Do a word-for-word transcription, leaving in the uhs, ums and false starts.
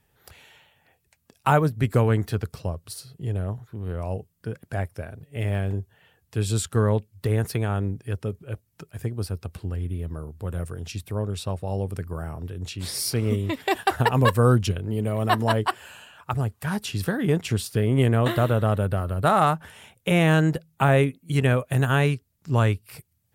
I would be going to the clubs, you know, we were all back then. And there's this girl dancing on at the, at the, I think it was at the Palladium or whatever, and she's throwing herself all over the ground and she's singing, I'm a virgin, you know, and I'm like, I'm like, God, she's very interesting, you know, da da da da da da da. And I, you know, and I like,